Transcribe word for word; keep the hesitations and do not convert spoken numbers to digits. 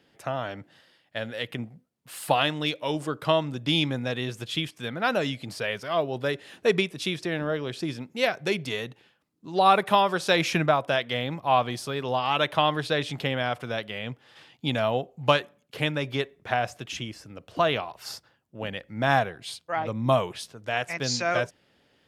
time, and it can finally overcome the demon that is the Chiefs to them. And I know you can say, it's like, oh, well, they, they beat the Chiefs during the regular season. Yeah, they did. A lot of conversation about that game, obviously. A lot of conversation came after that game, you know, but can they get past the Chiefs in the playoffs when it matters right. the most? That's and been so, that's